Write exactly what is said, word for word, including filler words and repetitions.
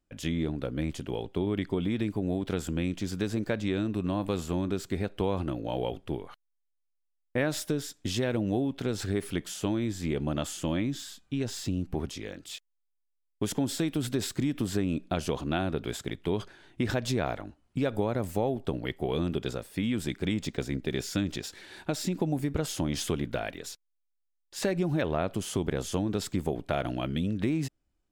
Adiam da mente do autor e colidem com outras mentes, desencadeando novas ondas que retornam ao autor. Estas geram outras reflexões e emanações, e assim por diante. Os conceitos descritos em A Jornada do Escritor irradiaram, e agora voltam ecoando desafios e críticas interessantes, assim como vibrações solidárias. Segue um relato sobre as ondas que voltaram a mim desde